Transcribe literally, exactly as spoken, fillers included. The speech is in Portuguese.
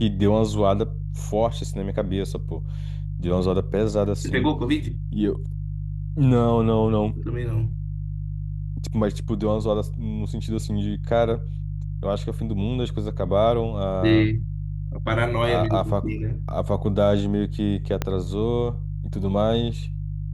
E deu uma zoada forte assim na minha cabeça, pô. Deu uma zoada pesada Você assim. pegou Covid? E eu. Não, não, não. Eu também não. Tipo, mas, tipo, deu uma zoada no sentido assim de, cara, eu acho que é o fim do mundo, as coisas acabaram, a, E a paranoia a, a, mesmo, facu- assim, né? a faculdade meio que, que atrasou e tudo mais.